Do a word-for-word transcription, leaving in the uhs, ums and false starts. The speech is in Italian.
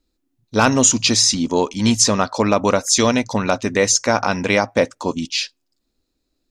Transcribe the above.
L'anno successivo inizia una collaborazione con la tedesca Andrea Petković.